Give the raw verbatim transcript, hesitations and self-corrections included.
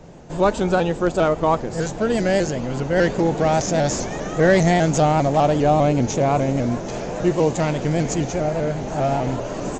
Reflections on your first Iowa caucus. It was pretty amazing. It was a very cool process, very hands-on, a lot of yelling and shouting and people trying to convince each other. Um,